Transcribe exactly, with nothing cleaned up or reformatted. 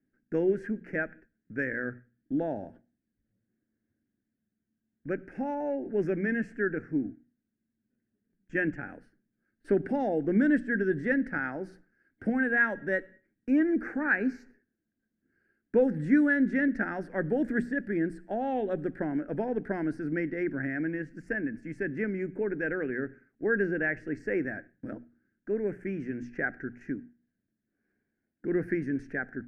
those who kept their law. But Paul was a minister to who? Gentiles. So Paul, the minister to the Gentiles, pointed out that in Christ, both Jew and Gentiles are both recipients all of the promise of all the promises made to Abraham and his descendants. You said, Jim, you quoted that earlier. Where does it actually say that? Well, go to Ephesians chapter two. Go to Ephesians chapter